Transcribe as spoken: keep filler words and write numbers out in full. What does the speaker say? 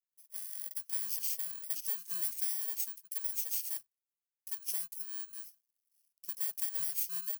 opposition. Parce que l'affaire, là, c'est comment ça se fait que Jack Ruby, qui est un tenancier de